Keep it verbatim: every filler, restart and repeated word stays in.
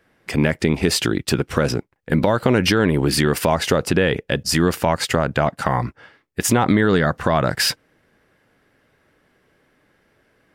connecting history to the present. Embark on a journey with Zero Foxtrot today at zero foxtrot dot com. It's not merely our products.